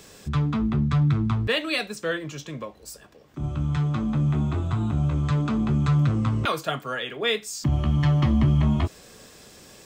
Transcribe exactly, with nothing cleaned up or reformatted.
Then we have this very interesting vocal sample. Now it's time for our eight oh eights.